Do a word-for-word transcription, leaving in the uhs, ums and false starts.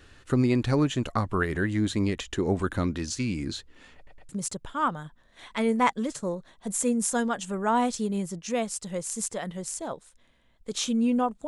from the intelligent operator using it to overcome disease. Mister Palmer, and in that little had seen so much variety in his address to her sister and herself, that she knew not